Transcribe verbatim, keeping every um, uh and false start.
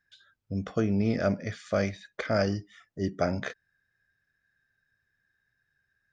yn poeni am effaith cau eu banc.